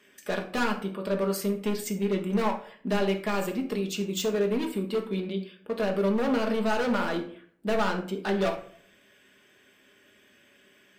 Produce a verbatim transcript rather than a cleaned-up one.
scartati, potrebbero sentirsi dire di no dalle case editrici, ricevere dei rifiuti e quindi potrebbero non arrivare mai davanti agli occhi